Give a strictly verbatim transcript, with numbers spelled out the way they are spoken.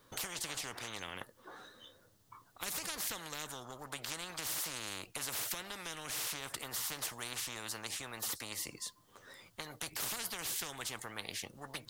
I'm curious to get your opinion on it. I think on some level, what we're beginning to see is a fundamental shift in sense ratios in the human species. And because there's so much information, we're beginning